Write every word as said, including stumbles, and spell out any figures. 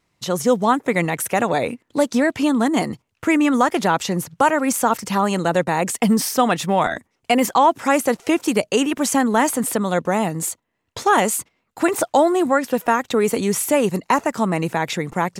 you'll want for your next getaway, like European linen, premium luggage options, buttery soft Italian leather bags, and so much more. And is all priced at fifty to eighty percent less than similar brands. Plus, Quince only works with factories that use safe and ethical manufacturing practices.